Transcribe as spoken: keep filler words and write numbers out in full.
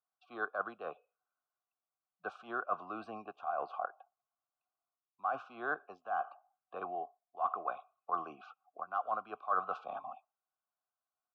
fear every day. The fear of losing the child's heart. My fear is that they will walk away or leave or not want to be a part of the family.